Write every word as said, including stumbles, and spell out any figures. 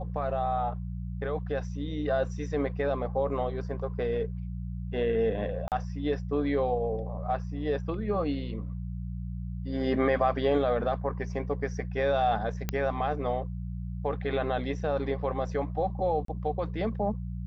para, creo que así, así se me queda mejor, ¿no? Yo siento que, que así estudio, así estudio y, y me va bien, la verdad, porque siento que se queda, se queda más, ¿no? Porque la analiza la información poco, poco tiempo.